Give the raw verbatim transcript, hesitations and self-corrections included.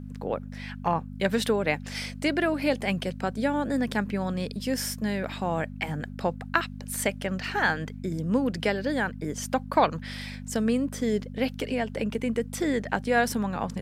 går. Ja, jag förstår det. Det beror helt enkelt på att jag, Nina Campioni, just nu har en pop-up second hand i Modgallerian i Stockholm. Så min tid räcker helt enkelt inte tid att göra så många avsnitt